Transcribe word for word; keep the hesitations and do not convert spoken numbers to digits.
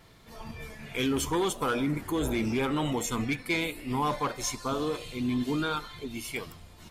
En los Juegos Paralímpicos de Invierno Mozambique no ha participado en ninguna edición.